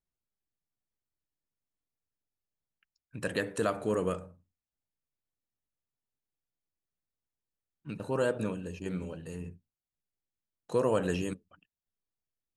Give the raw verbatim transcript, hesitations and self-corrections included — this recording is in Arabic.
انت رجعت تلعب كورة بقى؟ انت كورة يا ابني ولا جيم ولا ايه؟ كورة ولا جيم؟